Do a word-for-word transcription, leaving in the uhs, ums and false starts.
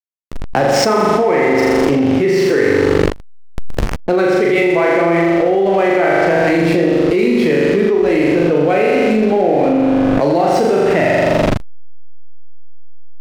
at some point in history. And let's begin by going all the way back to ancient Egypt, who believed that the way you mourn a loss of a pet